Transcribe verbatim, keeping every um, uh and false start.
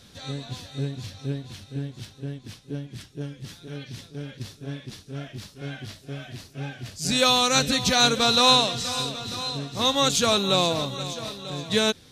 زیارت کربلاست. ماشاءالله.